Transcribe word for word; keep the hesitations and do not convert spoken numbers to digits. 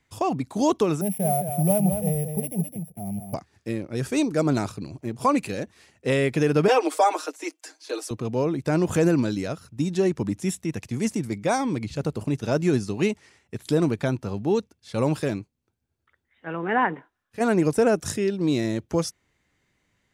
חור, ביקרו אותו לזה שהוא לא היה פוליטי המופע. היפים, גם אנחנו. בכל מקרה, כדי לדבר על מופע המחצית של הסופרבול, איתנו חן אלמליח, די-ג'יי, פובליציסטית, אקטיביסטית, וגם מגישת התוכנית רדיו אזורי, אצלנו בכאן תרבות. שלום חן. שלום אלעד. חן, אני רוצה להתחיל מפוסט